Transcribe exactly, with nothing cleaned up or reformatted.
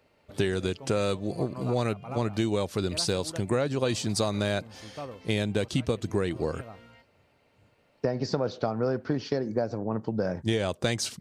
there that uh, want to want to do well for themselves. Congratulations on that, and uh, keep up the great work. Thank you so much, Don. Really appreciate it. You guys have a wonderful day. Yeah, thanks.